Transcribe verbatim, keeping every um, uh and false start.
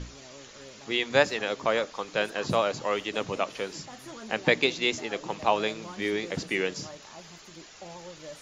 We invest in acquired content as well as original productions and package this in a compelling viewing experience.